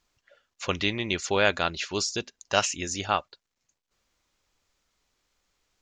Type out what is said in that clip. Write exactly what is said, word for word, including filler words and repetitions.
Von denen ihr vorher gar nicht wusstet, dass ihr sie habt.